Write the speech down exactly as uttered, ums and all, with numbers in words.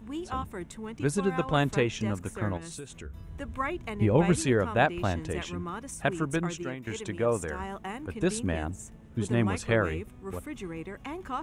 We offer visited the plantation of the Colonel's sister. The, bright and the overseer of that plantation had forbidden strangers to go there, but this man, whose name was Harry, refrigerator and coffee